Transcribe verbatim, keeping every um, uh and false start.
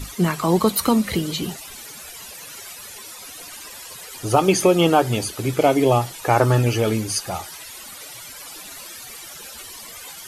na Golgotskom kríži. Zamyslenie na dnes pripravila Karmen Želinská.